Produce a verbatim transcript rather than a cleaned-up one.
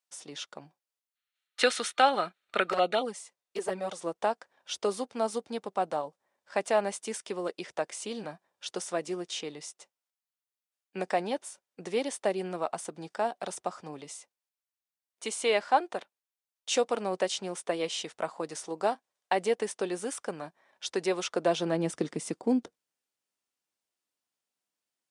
Слишком. Тёс устала, проголодалась и замерзла так, что зуб на зуб не попадал, хотя она стискивала их так сильно, что сводила челюсть. Наконец, двери старинного особняка распахнулись. «Тесея Хантер?» — чопорно уточнил стоящий в проходе слуга, одетый столь изысканно, что девушка даже на несколько секунд